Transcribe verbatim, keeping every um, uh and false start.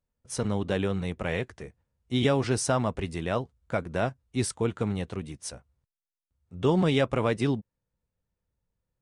на удаленные проекты, и я уже сам определял, когда и сколько мне трудиться. Дома я проводил